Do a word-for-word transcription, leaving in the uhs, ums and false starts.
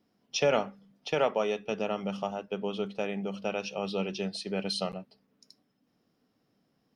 چرا؟ چرا باید پدرم بخواهد به بزرگترین دخترش آزار جنسی برساند؟